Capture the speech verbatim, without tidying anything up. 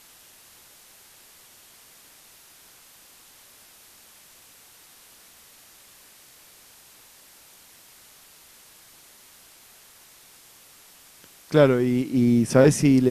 Claro, y, y ¿sabés si le